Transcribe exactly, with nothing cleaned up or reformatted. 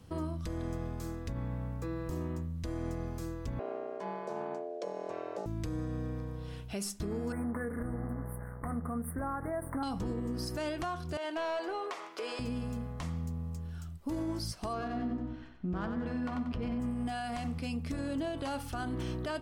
Hast du en Beruf und kommst flott erst nach Hus, weil wacht einer Lutti. Hus hollen, Mann, Lü und Kinder, hem kein Kühne davon, dat